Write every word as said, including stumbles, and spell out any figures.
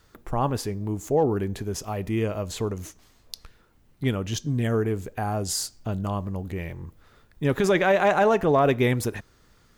promising move forward into this idea of sort of, you know, just narrative as a nominal game. You know, because like I, I like a lot of games that